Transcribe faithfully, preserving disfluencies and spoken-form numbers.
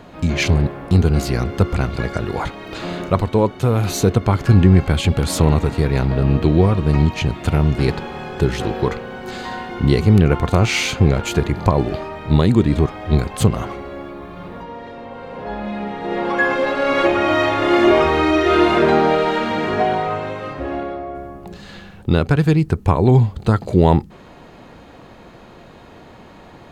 ishlën indonezian të premten e kaluar. Raportohet se të paktën dy mijë e pesëqind persona të tjerë janë lënduar dhe njëqind e trembëdhjetë të zhdukur. Ndjekim një reportazh nga qyteti Palu, më i goditur nga tsunami. Në periferi të Palu takuam